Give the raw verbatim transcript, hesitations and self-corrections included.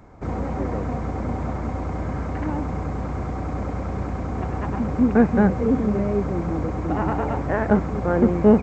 Amazing. That's funny.